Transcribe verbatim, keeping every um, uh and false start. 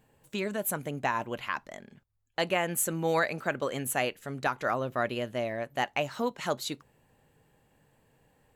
fear that something bad would happen. Again, some more incredible insight from Doctor Alavardia there that I hope helps you